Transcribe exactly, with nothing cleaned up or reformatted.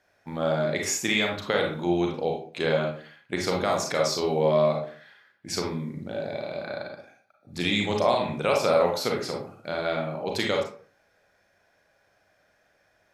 extremt självgod och liksom ganska så liksom eh, dryg mot andra så här också liksom. Eh, och tycker att